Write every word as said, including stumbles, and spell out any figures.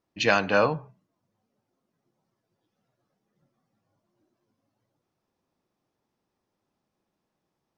John Doe.